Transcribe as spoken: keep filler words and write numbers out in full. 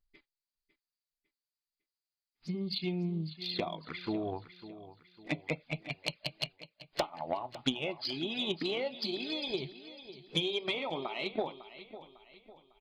金星小着说，大王别急别急，你没有来过。